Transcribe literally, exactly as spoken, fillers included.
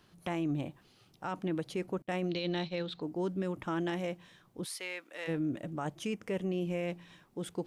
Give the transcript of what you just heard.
Time ہے. آپ نے بچے کو ٹائم دینا ہے، اس کو گود میں اٹھانا ہے، اس سے بات چیت کرنی ہے، اس کو